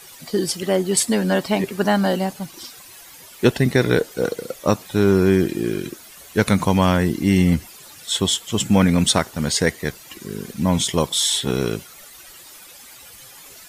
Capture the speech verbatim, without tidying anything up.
betyder för dig just nu när du tänker på den möjligheten? Jag tänker att uh, jag kan komma i så, så småningom sakta men säkert uh, någon slags uh,